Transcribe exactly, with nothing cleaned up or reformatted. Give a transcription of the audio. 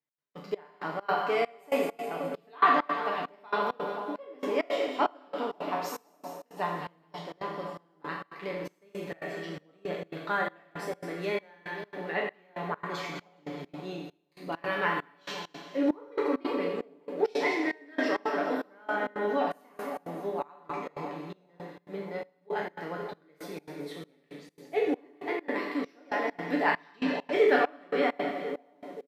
بطبيعة الأعضاء كسيد في العادة طبعا يفعل غلط ممكن ما يسيرش يحط حبس زعما التناقض مع كلام السيد رئيس الجمهورية اللي قال المساحة مليانة ومعبية وما عندناش في المهاجرين وبعدين ما عندناش. المهم نكون ديما اليوم مش أن نرجع مرة أخرى لموضوع الساعة موضوع عودة اللاجئين من بؤر التوتر التي من سوريا. المهم أننا نحكي شوية على بدعة جديدة اللي ضربنا بها